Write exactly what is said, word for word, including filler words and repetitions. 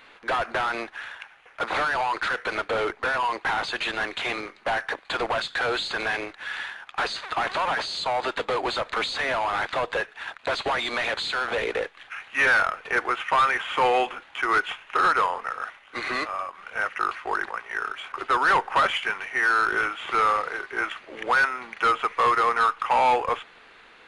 got done a very long trip in the boat, very long passage, and then came back to the West Coast, and then I, I thought I saw that the boat was up for sale, and I thought that that's why you may have surveyed it. Yeah, it was finally sold to its third owner mm-hmm. um, after forty-one years. The real question here is, uh, is when does a boat owner call a